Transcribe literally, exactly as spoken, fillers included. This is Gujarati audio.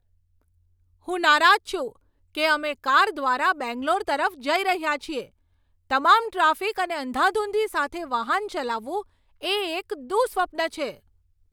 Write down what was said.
હું નારાજ છું કે અમે કાર દ્વારા બેંગ્લોર તરફ જઈ રહ્યા છીએ. તમામ ટ્રાફિક અને અંધાધૂંધી સાથે વાહન ચલાવવું એ એક દુઃસ્વપ્ન છે.